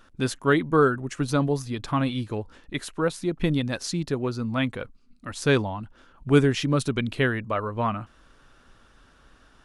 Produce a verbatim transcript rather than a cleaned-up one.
This great bird, which resembles the Etana eagle, expressed the opinion that Sita was in Lanka, or Ceylon, whither she must have been carried by Ravana.